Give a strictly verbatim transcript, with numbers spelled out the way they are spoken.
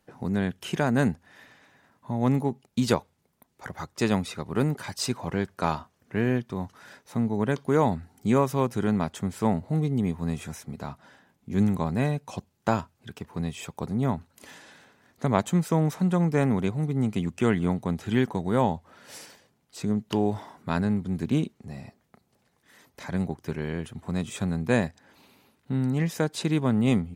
오늘 키라는 어, 원곡 이적, 바로 박재정 씨가 부른 같이 걸을까를 또 선곡을 했고요. 이어서 들은 맞춤송 홍빈님이 보내주셨습니다. 윤건의 걷다 이렇게 보내주셨거든요. 일단 맞춤송 선정된 우리 홍빈님께 육 개월 이용권 드릴 거고요. 지금 또 많은 분들이 네, 다른 곡들을 좀 보내주셨는데 음, 일사칠이 번님